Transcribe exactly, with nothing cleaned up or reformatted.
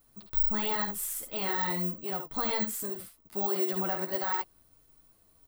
plants and, you know, plants and foliage and whatever that I